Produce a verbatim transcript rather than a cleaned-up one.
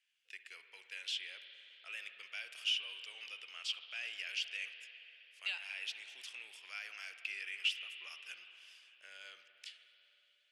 dikke potentie heb. Alleen ik ben buitengesloten omdat de maatschappij juist denkt van ja. Ja, hij is niet goed genoeg, waaijong uitkering, strafblad. En uh,